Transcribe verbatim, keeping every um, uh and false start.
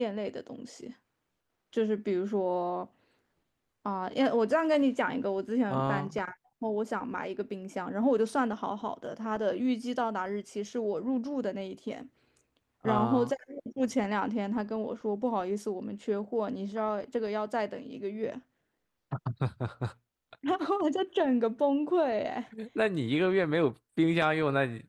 电类的东西，就是比如说啊，因、为我这样跟你讲一个，我之前搬啊，家，然后我想买一个冰箱，然后我就算的好好的，它的预计到达日期是我入住的那一天，然后在啊，入住前两天，他跟我说不好意思，我们缺货，你是要这个要再等一个月，然后我就整个崩溃哎。那你一个月没有冰箱用，那你